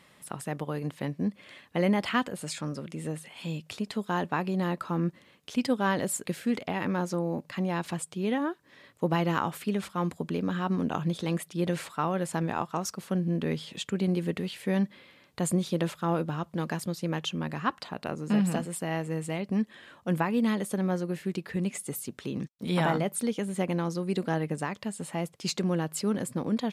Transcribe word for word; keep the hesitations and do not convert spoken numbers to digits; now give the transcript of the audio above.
Das auch sehr beruhigend finden, weil in der Tat ist es schon so, dieses, hey, klitoral, vaginal kommen. Klitoral ist gefühlt eher immer so, kann ja fast jeder, wobei da auch viele Frauen Probleme haben und auch nicht längst jede Frau, das haben wir auch rausgefunden durch Studien, die wir durchführen, dass nicht jede Frau überhaupt einen Orgasmus jemals schon mal gehabt hat. Also selbst mhm. das ist sehr, sehr selten. Und vaginal ist dann immer so gefühlt die Königsdisziplin. Ja. Aber letztlich ist es ja genau so, wie du gerade gesagt hast. Das heißt, die Stimulation ist eine Unterschied.